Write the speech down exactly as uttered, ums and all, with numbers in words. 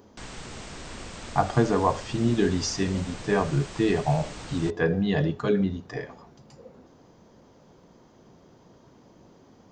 Après avoir fini le lycée militaire de Téhéran, il est admis à l'École militaire.